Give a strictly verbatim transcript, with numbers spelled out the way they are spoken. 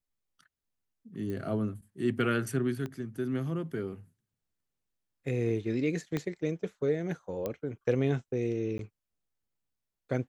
Y, ah, bueno. ¿Y pero el servicio al cliente es mejor o peor? Eh, yo diría que el servicio al cliente fue mejor en términos de